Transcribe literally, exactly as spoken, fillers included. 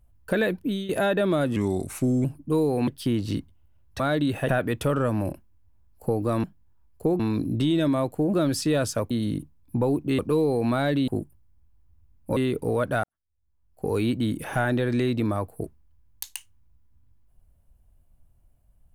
kala ɓi adamajo fuu ɗo makkeji mari haɓe torra mo ko gam ko dina mako gam siyasa bawɗe ɗo mari ko o waɗa ko o yiɗi ha nder leydi mako.